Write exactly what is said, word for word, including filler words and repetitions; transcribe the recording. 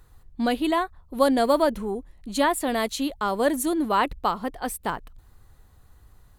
महिला व नववधू ज्या सणाची आवर्जून वाट पाहत असतात.